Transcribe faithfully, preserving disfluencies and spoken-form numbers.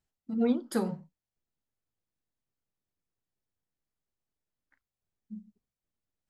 Muito.